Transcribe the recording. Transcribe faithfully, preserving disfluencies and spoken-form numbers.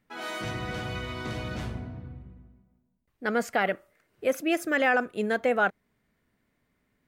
നമസ്കാരം. S B S Malayalam ഇന്നത്തെ വാർത്ത